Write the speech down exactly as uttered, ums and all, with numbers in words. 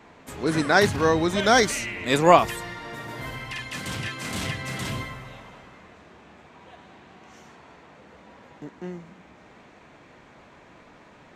Was he nice, bro? Was he nice? It's rough. Mm-mm.